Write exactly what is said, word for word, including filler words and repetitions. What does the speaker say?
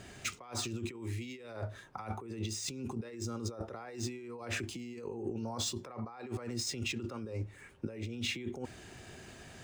passos do que eu via há coisa de cinco, dez anos atrás, e eu acho que o nosso trabalho vai nesse sentido também, da gente